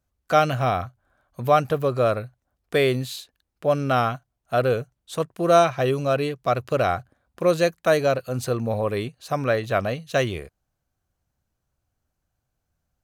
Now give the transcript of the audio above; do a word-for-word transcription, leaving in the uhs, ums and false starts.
कान्हा, बांधवगढ़, पेंच, पन्ना आरो सतपुड़ा हायुंआरि पार्कफोरा project tiger ओनसोल महरै सामलाय जानाय जायो।